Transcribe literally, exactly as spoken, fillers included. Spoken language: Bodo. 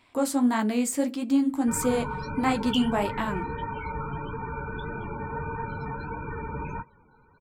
गसंनानै सोरगिदिं खनसे नाइगिदिंबाय आं।